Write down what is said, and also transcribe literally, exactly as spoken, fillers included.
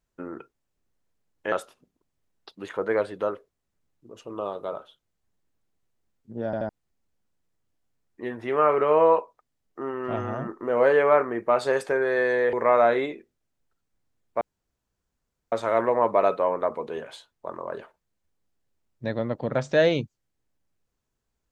en las discotecas y tal. No son nada caras. Ya. Y encima, bro, mmm, me voy a llevar mi pase este de currar ahí para sacarlo más barato aún las botellas cuando vaya. ¿De cuando curraste ahí?